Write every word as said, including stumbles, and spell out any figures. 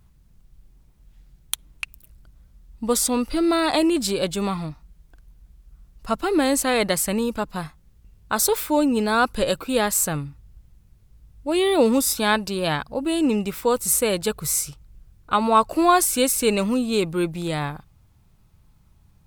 Bosompema ani gye adwuma ho. Papa Mensah yɛ dasani papa. Asɔfoɔ nyinaa pɛ akuya asɛm. Woyere wo ho suade a, wobɛyɛ nimdifoɔ te sɛ agya kusi. Amoako asiesie ne ho yie bere biara.